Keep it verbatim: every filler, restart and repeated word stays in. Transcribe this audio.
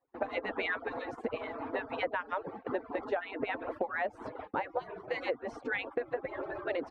by the bamboos in the Vietnam, the, the giant bamboo forest. I love the, the strength of the bamboo and its